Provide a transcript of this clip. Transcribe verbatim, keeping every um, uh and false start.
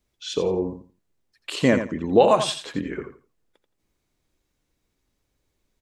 So it can't be lost to you.